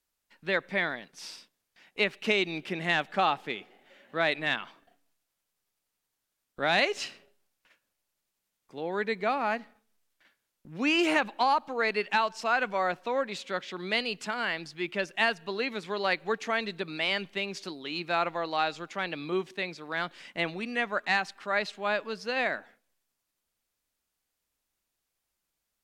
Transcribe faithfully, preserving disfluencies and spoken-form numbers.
their parents if Caden can have coffee right now. Right? Glory to God. We have operated outside of our authority structure many times because as believers, we're like, we're trying to demand things to leave out of our lives. We're trying to move things around, and we never asked Christ why it was there.